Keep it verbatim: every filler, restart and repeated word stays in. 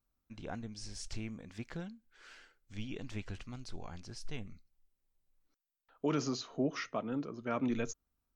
die an dem System entwickeln. Wie entwickelt man so ein System? Oh, das ist hochspannend. Also wir haben die letzten